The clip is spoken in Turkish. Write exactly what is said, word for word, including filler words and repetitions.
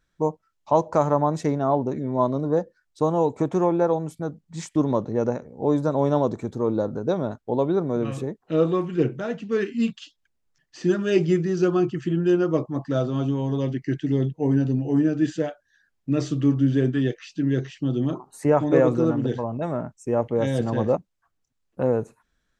O halk kahramanı şeyini aldı, ünvanını ve sonra o kötü roller onun üstünde hiç durmadı ya da o yüzden oynamadı kötü rollerde, değil mi? Olabilir mi öyle bir Ha, şey? olabilir. Belki böyle ilk sinemaya girdiği zamanki filmlerine bakmak lazım. Acaba oralarda kötü rol oynadı mı? Oynadıysa nasıl durduğu üzerinde yakıştı mı yakışmadı mı? Siyah Ona beyaz dönemde bakılabilir. falan, değil mi? Siyah beyaz Evet, evet. sinemada. Evet.